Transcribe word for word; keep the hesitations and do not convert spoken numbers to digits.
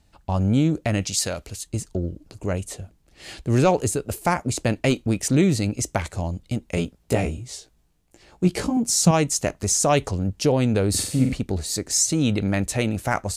our new energy surplus is all the greater. The result is that the fat we spent eight weeks losing is back on in eight days. We can't sidestep this cycle and join those few people who succeed in maintaining fat loss